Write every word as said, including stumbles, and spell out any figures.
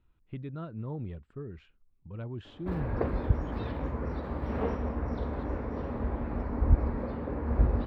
He did not know me at first, but I was soon...